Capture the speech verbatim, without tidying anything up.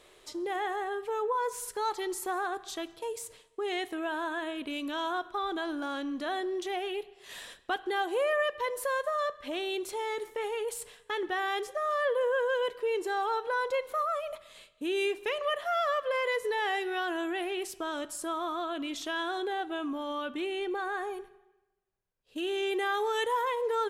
Never was Scot in such a case, with riding upon a London jade. But now he repents of the painted face, and bans the lewd queens of London fine. He fain would have led his nag round a race, but Sawney shall never more be mine. He now would angle